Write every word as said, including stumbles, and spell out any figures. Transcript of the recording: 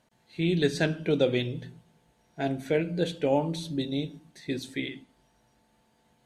He listened to the wind, and felt the stones beneath his feet.